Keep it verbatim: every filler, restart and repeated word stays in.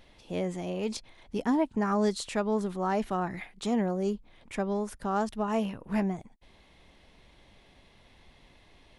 his age, the unacknowledged troubles of life are, generally, troubles caused by women.